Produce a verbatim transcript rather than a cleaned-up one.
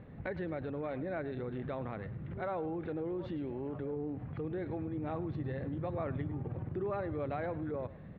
အဲ့ချိန်မှာကျွန်တော်ကမျက်နှာကျရော်ကြီးတောင်းထားတယ်အဲ့ဒါကိုကျွန်တော်တို့ရှိကိုဒီသုံးတဲ့ကုမ္ပဏီ၅ခုရှိတယ်အမိဘက်ကတော့၄ခုပေါ့သူတို့ကနေပြီးတော့လာရောက်ပြီးတော့